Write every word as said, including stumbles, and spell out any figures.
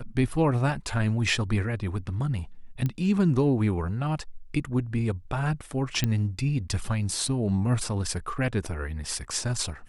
Before that time we shall be ready with the money, and even though we were not, it would be a bad fortune indeed to find so merciless a creditor in his successor."